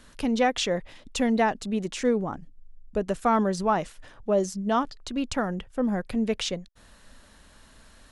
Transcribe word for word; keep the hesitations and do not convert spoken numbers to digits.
conjecture turned out to be the true one, but the farmer's wife was not to be turned from her conviction.